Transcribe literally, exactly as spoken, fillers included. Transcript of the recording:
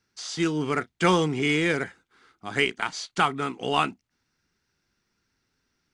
Silver tongue here. I hate that stagnant lunt.